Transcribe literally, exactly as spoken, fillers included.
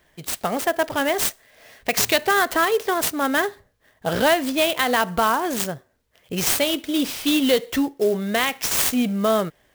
Et tu penses à ta promesse? Fait que ce que tu as en tête là, en ce moment, reviens à la base et simplifie le tout au maximum.